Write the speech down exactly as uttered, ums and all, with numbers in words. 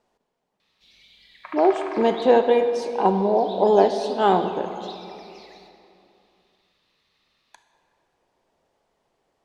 Most meteorites are more or less rounded.